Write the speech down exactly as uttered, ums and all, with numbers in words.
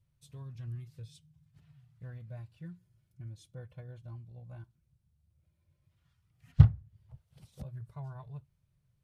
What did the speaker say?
storage underneath this area back here, and the spare tires down below that. Still have your power outlet